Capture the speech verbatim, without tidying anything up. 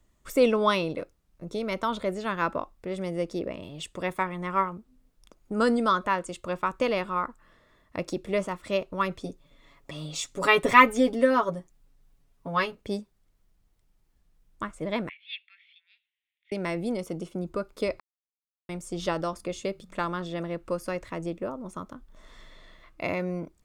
pousser loin, là. OK? Mettons, je rédige un rapport. Puis là, je me dis, OK, ben je pourrais faire une erreur monumentale, tu sais, je pourrais faire telle erreur. OK, puis là, ça ferait, ouais, puis, ben je pourrais être radié de l'ordre. Ouais, puis, ouais, c'est vrai, ma vie n'est pas finie. Tu sais, ma vie ne se définit pas que, même si j'adore ce que je fais, puis clairement, j'aimerais pas ça être radié de l'ordre, on s'entend. Euh,